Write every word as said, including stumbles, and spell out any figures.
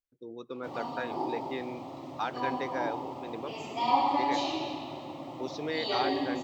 तो वो तो मैं करता ही हूँ, लेकिन आठ घंटे का है वो मिनिमम, ठीक है? उसमें आठ घंटे